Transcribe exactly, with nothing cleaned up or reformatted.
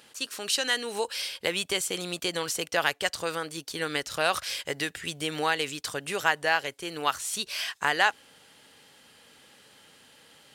fonctionne à nouveau. La vitesse est limitée dans le secteur à quatre-vingt-dix kilomètres heure. Depuis des mois, les vitres du radar étaient noircies à la